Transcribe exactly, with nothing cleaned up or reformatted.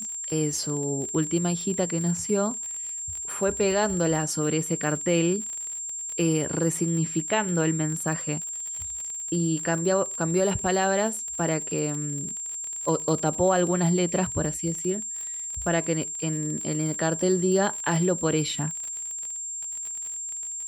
eh, su última hijita que nació, fue pegándola sobre ese cartel, eh, resignificando el mensaje y cambió, cambió las palabras para que, o, o tapó algunas letras, por así decir, para que en, en, en el cartel diga hazlo por ella.